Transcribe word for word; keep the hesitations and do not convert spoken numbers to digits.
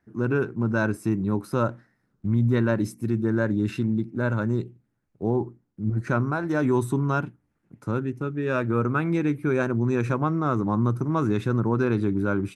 ları mı dersin yoksa midyeler, istiridyeler, yeşillikler hani o mükemmel ya yosunlar. Tabii tabii ya görmen gerekiyor yani bunu yaşaman lazım. Anlatılmaz yaşanır o derece güzel bir şey.